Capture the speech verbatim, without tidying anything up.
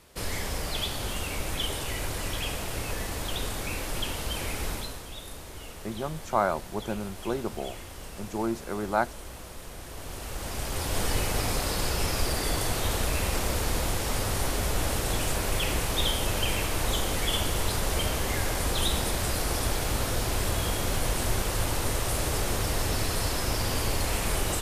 A young child with an inflatable enjoys a relaxed